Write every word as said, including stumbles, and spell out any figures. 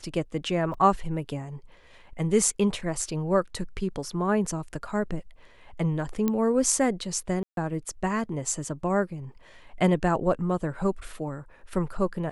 to get the jam off him again, and this interesting work took people's minds off the carpet, and nothing more was said just then about its badness as a bargain, and about what Mother hoped for from coconut